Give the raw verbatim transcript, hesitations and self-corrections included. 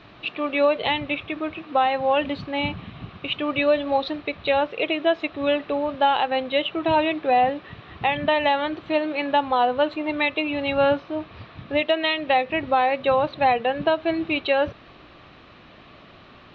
Studios and distributed by Walt Disney Studios Motion Pictures. It is the sequel to The Avengers twenty twelve and the eleventh film in the Marvel Cinematic Universe. Written and directed by Joss Whedon, the film features